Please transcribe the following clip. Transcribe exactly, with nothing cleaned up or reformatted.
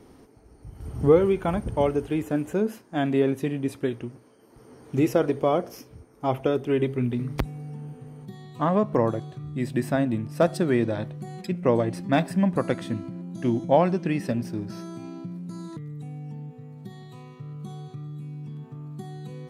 where we connect all the three sensors and the L C D display to. These are the parts after three D printing. Our product is designed in such a way that it provides maximum protection to all the three sensors.